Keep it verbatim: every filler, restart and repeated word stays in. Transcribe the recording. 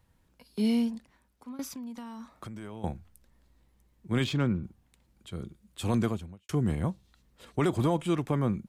예, 고맙습니다. 근데요, 은혜 씨는 저, 저런 데가 정말 처음이에요? 원래 고등학교 졸업하면